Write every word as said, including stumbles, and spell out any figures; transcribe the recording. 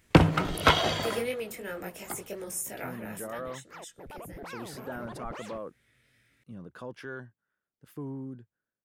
دیگه نمیتونم با کسی که مستراح رفتنش مشکوک بزنم. So we sit down and talk about, you know, the culture, the food,